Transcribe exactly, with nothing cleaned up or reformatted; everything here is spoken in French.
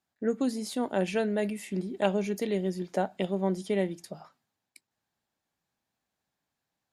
L'opposition à John Magufuli a rejeté les résultats et revendiqué la victoire.